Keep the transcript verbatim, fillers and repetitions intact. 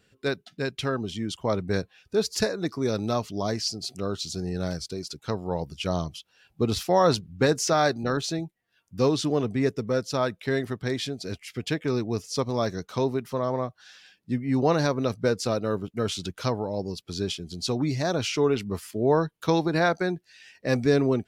that, that term is used quite a bit. There's technically enough licensed nurses in the United States to cover all the jobs. But as far as bedside nursing, those who want to be at the bedside caring for patients, particularly with something like a COVID phenomenon, you, you want to have enough bedside nurses to cover all those positions. And so we had a shortage before COVID happened. And then when